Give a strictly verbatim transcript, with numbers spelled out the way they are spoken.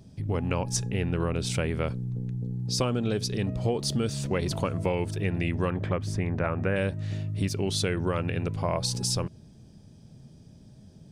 were not in the runner's favour. Simon lives in Portsmouth, where he's quite involved in the run club scene down there. He's also run in the past some